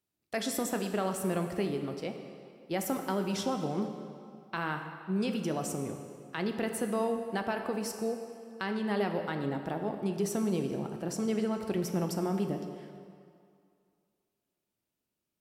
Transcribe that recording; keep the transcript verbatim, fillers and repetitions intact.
Takže som sa vybrala smerom k tej jednote. Ja som ale vyšla von a nevidela som ju. Ani pred sebou, na parkovisku, ani naľavo, ani napravo. Nikde som ju nevidela. A teraz som nevedela, ktorým smerom sa mám vydať.